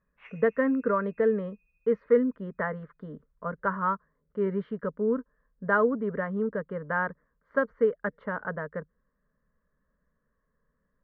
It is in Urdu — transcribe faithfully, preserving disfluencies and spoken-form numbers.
دکن کرونیکل نے اس فلم کی تعریف کی اور کہا کہ رشی کپور داؤد ابراہیم کا کردار سب سے اچھا ادا کرتے